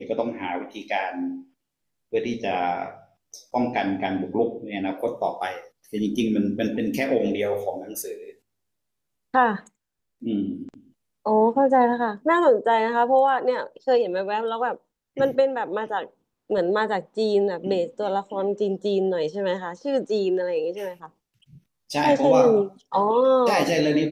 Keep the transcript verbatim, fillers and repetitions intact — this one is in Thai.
ก็ต้องหาวิธีการเพื่อที่จะป้องกันการบุกรุกในอนาคตต่อไปคือจริงๆมันเป็นเป็นแค่องค์เดียวของหนังสือค่ะอืมโอ้เข้าใจแล้วค่ะน่าสนใจนะคะเพราะว่าเนี่ยเคยเห็นแวบๆแล้วแบบมันเป็นแบบมาจากเหมือนมาจากจีนแบบเบสตัวละครจีนๆหน่อยใช่ไหมคะชื่อจีนอะไรอย่างงี้ใช่ไหมคะใช่เพราะว่าอ๋อใช่ใช่เรื่องนี้